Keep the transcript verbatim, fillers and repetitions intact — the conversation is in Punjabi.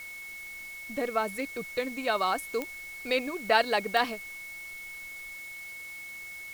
ਦਰਵਾਜ਼ੇ ਟੁੱਟਣ ਦੀ ਆਵਾਜ਼ ਤੋਂ ਮੈਨੂੰ ਡਰ ਲੱਗਦਾ ਹੈ।